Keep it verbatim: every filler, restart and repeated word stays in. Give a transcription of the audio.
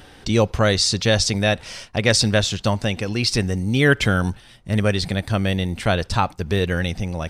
deal price, suggesting that I guess investors don't think, at least in the near term, anybody's going to come in and try to top the bid or anything like